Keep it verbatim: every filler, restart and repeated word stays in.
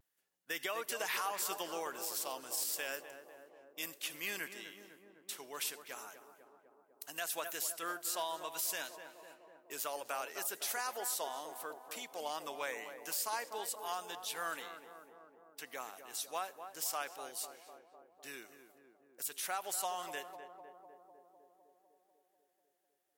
They go to the house of the Lord, as the psalmist said, in community to worship God. And that's what this third psalm of ascent is all about. It's a travel song for people on the way, disciples on the journey to God. It's what disciples do. It's a travel song that